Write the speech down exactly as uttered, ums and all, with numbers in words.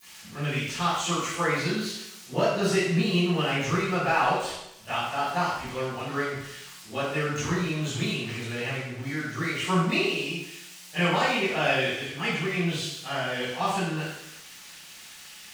One of the top search phrases, what does it mean when I dream about dot, dot, dot? People are wondering what their dreams mean because they're having weird dreams. For me, you know, my, uh, my dreams uh, often